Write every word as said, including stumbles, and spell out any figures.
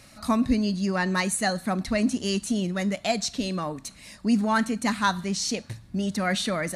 accompanied you and myself from twenty eighteen when the Edge came out. We've wanted to have this ship meet our shores.